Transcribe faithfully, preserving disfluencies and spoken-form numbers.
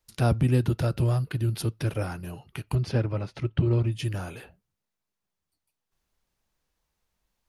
Stabile dotato anche di un sotterraneo, che conserva la struttura originale.